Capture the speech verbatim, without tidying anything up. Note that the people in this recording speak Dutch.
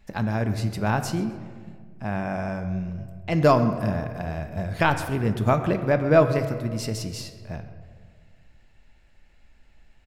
aan de huidige situatie. Um, en dan uh, uh, uh, gratis voor iedereen toegankelijk. We hebben wel gezegd dat we die sessies uh,